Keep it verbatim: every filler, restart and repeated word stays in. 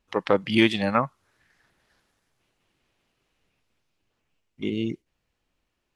própria build, né, não? E